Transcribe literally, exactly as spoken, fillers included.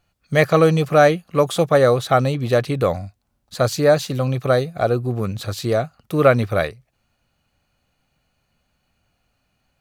मेघालयनिफ्राय लोक सभायाव सानै बिजाथि दं, सासेआ शिलंनिफ्राय आरो गुबुन सासेआ तुरानिफ्राय।